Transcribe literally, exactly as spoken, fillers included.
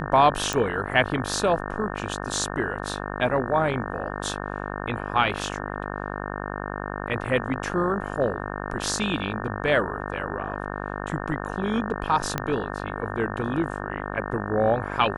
Bob Sawyer had himself purchased the spirits at a wine vault in High Street, and had returned home preceding the bearer thereof, to preclude the possibility of their delivery at the wrong house